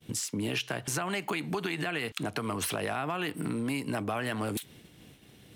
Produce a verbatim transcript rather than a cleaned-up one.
smještaj. Za one koji budu i dalje na tome ustrajavali, mi nabavljamo